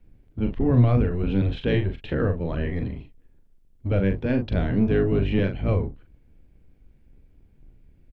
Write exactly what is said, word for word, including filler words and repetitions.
The poor mother was in a state of terrible agony, but at that time there was yet hope.